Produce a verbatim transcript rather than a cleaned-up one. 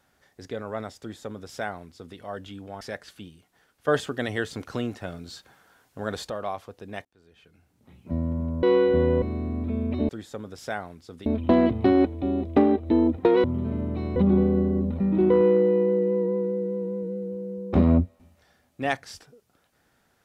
is going to run us through some of the sounds of the R G one X V. First, we're going to hear some clean tones, and we're going to start off with the neck position. Through some of the sounds of the next,